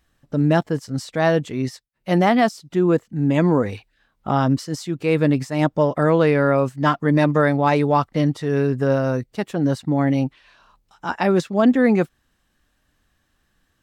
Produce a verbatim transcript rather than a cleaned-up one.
the methods and strategies. And that has to do with memory. Um, since you gave an example earlier of not remembering why you walked into the kitchen this morning, I was wondering if